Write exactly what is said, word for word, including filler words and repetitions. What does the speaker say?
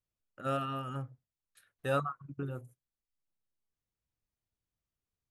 آه يا نهار أبيض.